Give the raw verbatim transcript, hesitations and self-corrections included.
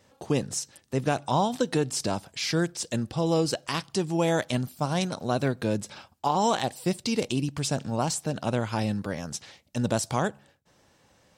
Quince. They've got all the good stuff, shirts and polos, activewear and fine leather goods, all at fifty to eighty percent less than other high-end brands. And the best part?